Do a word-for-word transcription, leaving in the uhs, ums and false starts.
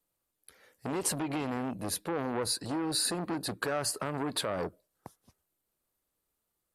In its beginning, the spoon was used simply to cast and retrieve.